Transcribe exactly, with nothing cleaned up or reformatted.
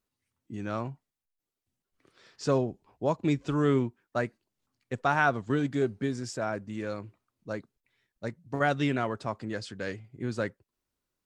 you know? So walk me through, like, if I have a really good business idea, like, like Bradley and I were talking yesterday, he was like,